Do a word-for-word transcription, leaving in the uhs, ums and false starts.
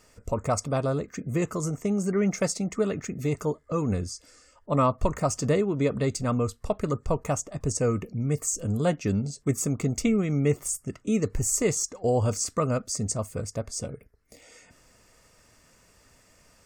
a podcast about electric vehicles and things that are interesting to electric vehicle owners. On our podcast today, we'll be updating our most popular podcast episode, Myths and Legends, with some continuing myths that either persist or have sprung up since our first episode.